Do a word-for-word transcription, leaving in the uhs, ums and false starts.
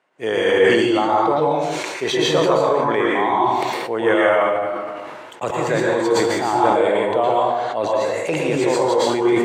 így látom, és, és az az a probléma, hogy a tizennyolcadik század óta az egész orosz politika